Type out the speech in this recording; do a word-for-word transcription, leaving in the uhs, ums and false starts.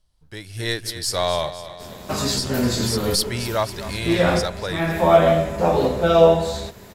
big hits. We saw some speed off the ends. I played double the bells.